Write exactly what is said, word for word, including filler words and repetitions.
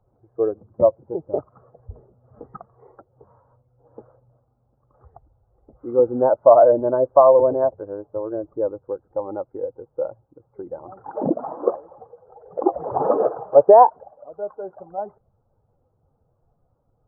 sort of drop the fish down. She goes in that far, and then I follow in after her, so we're going to see how this works coming up here at this uh, this tree down. What's that? I bet there's some nice